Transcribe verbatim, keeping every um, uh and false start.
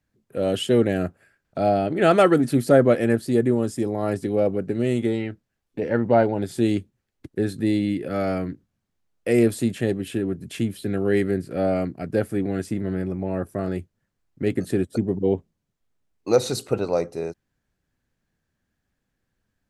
uh, showdown. Um, you know, I'm not really too excited about N F C. I do want to see the Lions do well, but the main game that everybody want to see is the um, A F C Championship with the Chiefs and the Ravens. Um, I definitely want to see my man Lamar finally make it to the Super Bowl. Let's just put it like this.